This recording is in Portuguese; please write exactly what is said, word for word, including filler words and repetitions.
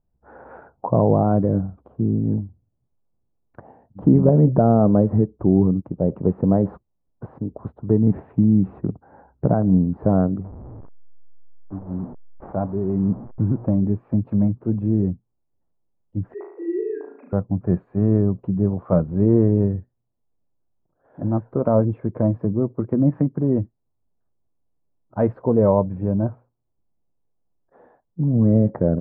qual área que, que vai me dar mais retorno, que vai, que vai ser mais assim, custo-benefício para mim, sabe? Uhum. Sabe, tem esse sentimento de o que vai acontecer, o que devo fazer. É natural a gente ficar inseguro, porque nem sempre a escolha é óbvia, né? Não é, cara.